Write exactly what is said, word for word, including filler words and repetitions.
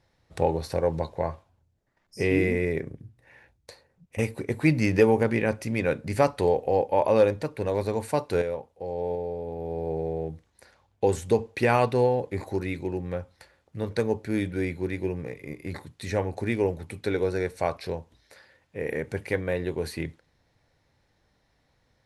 poco sta roba qua. Sì. E, e- e quindi devo capire un attimino. Di fatto, ho, ho- allora, intanto una cosa che ho fatto è ho, ho sdoppiato il curriculum. Non tengo più i due curriculum, il, il- diciamo il curriculum con tutte le cose che faccio, eh, perché è meglio così.